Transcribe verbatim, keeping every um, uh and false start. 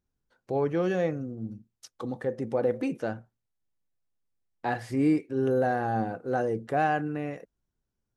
Pollo en como que tipo arepita. Así la, la de carne.